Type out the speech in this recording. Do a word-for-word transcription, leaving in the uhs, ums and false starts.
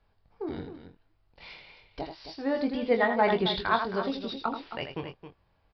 Hm. Das würde diese langweilige Strafe so richtig aufwecken.